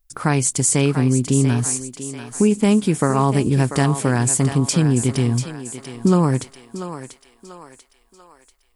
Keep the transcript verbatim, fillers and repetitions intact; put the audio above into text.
Christ to save and redeem us. We thank you for all that you have done for us and continue to do. Lord,